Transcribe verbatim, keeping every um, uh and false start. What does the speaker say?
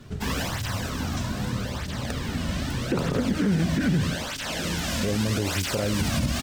Ele mandou vir pra aí.